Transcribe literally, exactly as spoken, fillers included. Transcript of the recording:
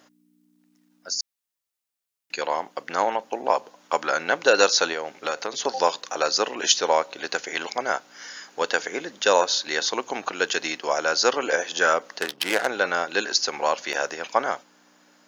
الكرام أبناؤنا الطلاب، قبل أن نبدأ درس اليوم لا تنسوا الضغط على زر الاشتراك لتفعيل القناة وتفعيل الجرس ليصلكم كل جديد، وعلى زر الإعجاب تشجيعا لنا للاستمرار في هذه القناة.